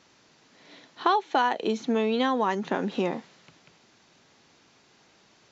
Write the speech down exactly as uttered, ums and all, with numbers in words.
how far is Marina one from here?